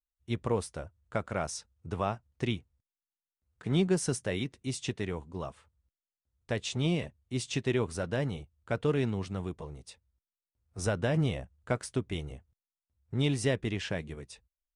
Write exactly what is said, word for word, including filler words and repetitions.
И просто, как раз, два, три. Книга состоит из четырех глав. Точнее, из четырех заданий, которые нужно выполнить. Задания, как ступени. Нельзя перешагивать.